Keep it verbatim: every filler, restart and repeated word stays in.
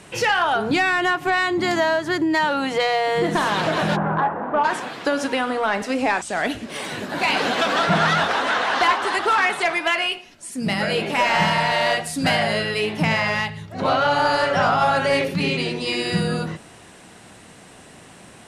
Sure. You're no friend to those with noses. uh, Ross, those are the only lines we have, sorry. Okay. Back to the chorus, everybody. Smelly cat, smelly cat, what are they feeding you?